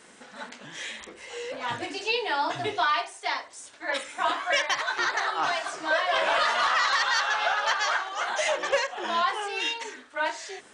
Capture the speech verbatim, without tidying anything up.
Yeah, but did you know the five steps for proper white smile? Flossing, brushing.